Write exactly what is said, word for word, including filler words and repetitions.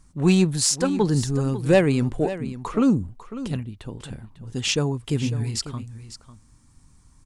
We've stumbled We've into stumbled a very into important, very important clue, clue, Kennedy told her, with a show of giving her his confidence.